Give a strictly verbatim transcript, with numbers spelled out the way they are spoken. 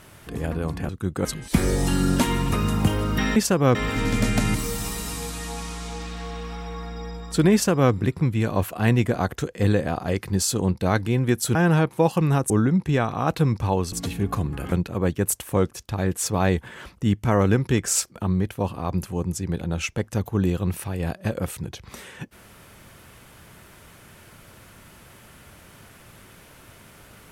der Erde und Herr gegötzt. Zunächst aber, zunächst aber blicken wir auf einige aktuelle Ereignisse und da gehen wir zu eineinhalb Wochen hat Olympia Atempause. Herzlich willkommen darin. Aber jetzt folgt Teil zwei. Die Paralympics. Am Mittwochabend wurden sie mit einer spektakulären Feier eröffnet.